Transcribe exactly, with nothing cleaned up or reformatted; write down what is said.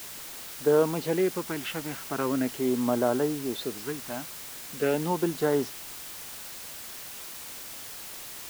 د مجلې په پیل شوې خپرونه کې ملالۍ یوسفزۍ ته د نوبل جایزې